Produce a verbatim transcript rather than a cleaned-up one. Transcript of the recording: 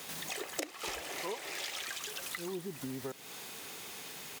Oh, it was a beaver.